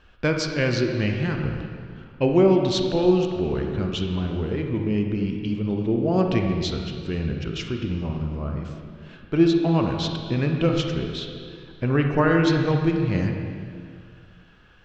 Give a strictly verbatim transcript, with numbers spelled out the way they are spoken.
That's as it may happen. A well-disposed boy comes in my way who may be even a little wanting in such advantages for getting on in life, but is honest and industrious, and requires a helping hand